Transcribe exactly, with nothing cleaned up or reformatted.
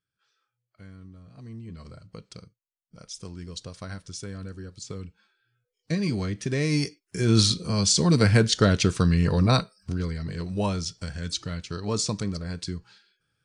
And uh, I mean, you know that, but uh, that's the legal stuff I have to say on every episode. Anyway, today is uh, sort of a head scratcher for me, or not really. I mean, it was a head scratcher. It was something that I had to